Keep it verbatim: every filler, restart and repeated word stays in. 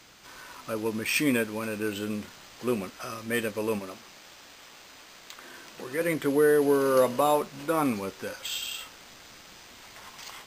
I will machine it when it is in aluminum, uh, made of aluminum. We're getting to where we're about done with this.